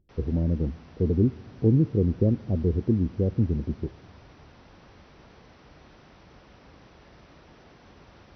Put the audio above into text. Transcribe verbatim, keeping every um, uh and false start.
ബഹുമാനകൻ ഒടുവിൽ ഒന്ന് ശ്രമിക്കാൻ അദ്ദേഹത്തിൽ വിശ്വാസം ജനിപ്പിച്ചു.